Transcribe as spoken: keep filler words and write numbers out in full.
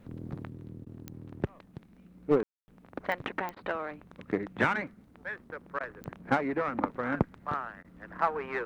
Who is it? Senator Pastore. Okay, Johnny? Mister President. How you doing, my friend? Fine. And how are you?